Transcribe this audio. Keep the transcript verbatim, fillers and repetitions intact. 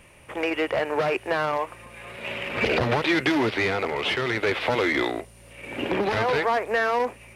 Needed and right now. And what do you do with the animals? Surely they follow you. Well, right now,